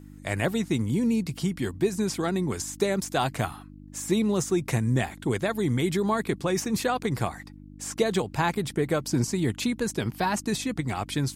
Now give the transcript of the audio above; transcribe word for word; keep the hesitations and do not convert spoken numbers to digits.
and everything you need to keep your business running with Stamps dot com. Seamlessly connect with every major marketplace and shopping cart. Schedule package pickups and see your cheapest and fastest shipping options